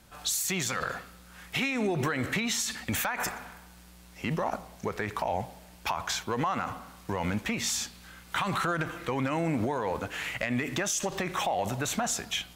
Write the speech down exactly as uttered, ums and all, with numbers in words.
Caesar. He will bring peace. In fact, he brought what they call Pax Romana, Roman peace. Conquered the known world. And guess what they called this message?